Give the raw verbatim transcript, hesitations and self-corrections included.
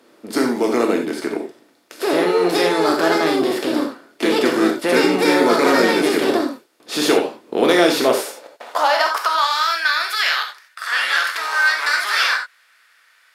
全然わからないんですけど全然わからないんですけど結局全然わからないんですけど師匠お願いします。快楽とは何ぞや。快楽とは何ぞや。